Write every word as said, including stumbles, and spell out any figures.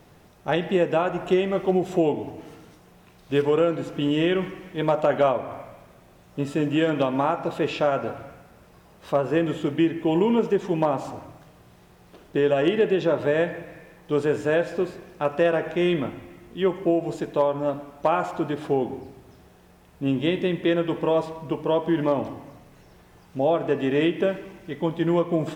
A impiedade queima como fogo, devorando espinheiro e matagal, incendiando a mata fechada, fazendo subir colunas de fumaça. Pela ira de Javé, dos exércitos, a terra queima e o povo se torna pasto de fogo. Ninguém tem pena do, pró- do próprio irmão. Morde à direita e continua com